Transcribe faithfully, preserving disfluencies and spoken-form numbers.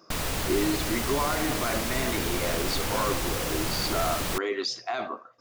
is regarded by many as Orgla's uh, greatest ever.